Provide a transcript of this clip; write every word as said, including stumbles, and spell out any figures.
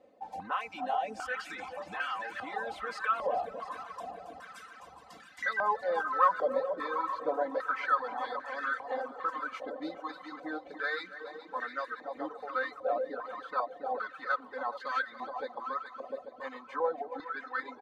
ninety-nine sixty. Now, here's Riskawa. Hello and welcome. It is the Rainmaker Show, and I am honored and privileged to be with you here today on another beautiful day out here in South Florida. If you haven't been outside, you need to take a look and enjoy what we've been waiting